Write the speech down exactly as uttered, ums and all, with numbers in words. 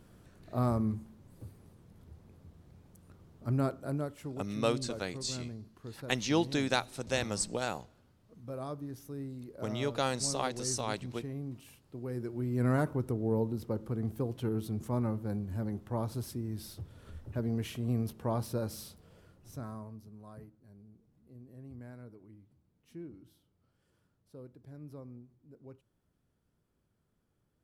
Um, I'm not, I'm not sure what and motivates you. And you'll do that for them as well. But obviously, when you're going uh, side to side, we change the way that we interact with the world is by putting filters in front of and having processes, having machines process sounds and light and in any manner that we choose. So it depends on what